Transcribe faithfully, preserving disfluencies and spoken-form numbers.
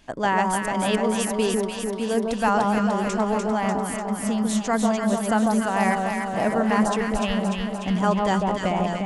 At last, unable to speak, he looked about him with a troubled glance, and seemed struggling with some desire that overmastered pain and held death at bay.